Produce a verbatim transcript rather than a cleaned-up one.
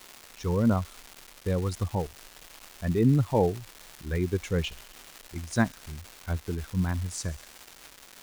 Sure enough, there was the hole, and in the hole lay the treasure, exactly as the little man had said.